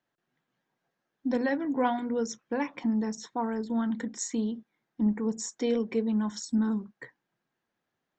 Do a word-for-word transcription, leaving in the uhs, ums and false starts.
The level ground was blackened as far as one could see, and it was still giving off smoke.